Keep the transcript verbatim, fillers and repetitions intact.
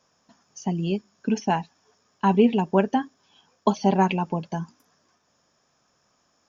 salir, cruzar, abrir la puerta o cerrar la puerta